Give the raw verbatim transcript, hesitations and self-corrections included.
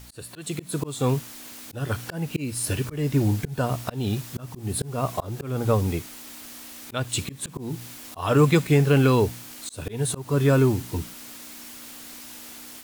శస్త్రచికిత్స కోసం నా రక్తానికి సరిపడేది ఉంటుందా అని నాకు నిజంగా ఆందోళనగా ఉంది. నా చికిత్సకు ఆరోగ్య కేంద్రంలో సరైన సౌకర్యాలు